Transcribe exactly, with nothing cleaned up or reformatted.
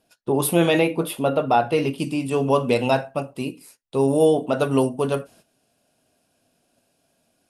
तो उसमें मैंने कुछ मतलब बातें लिखी थी जो बहुत व्यंग्यात्मक थी। तो वो मतलब लोगों को जब